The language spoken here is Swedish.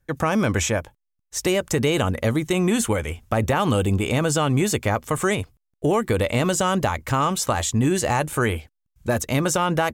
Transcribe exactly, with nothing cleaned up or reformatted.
your Prime membership. Stay up to date on everything newsworthy by downloading the Amazon Music app for free. Or go to amazon.com slash news ad free. That's amazon dot